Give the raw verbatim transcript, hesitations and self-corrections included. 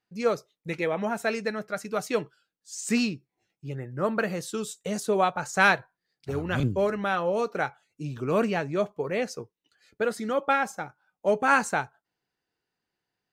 Dios de que vamos a salir de nuestra situación? Sí. Y en el nombre de Jesús eso va a pasar de Amén. Una forma u otra. Y gloria a Dios por eso. Pero si no pasa o pasa,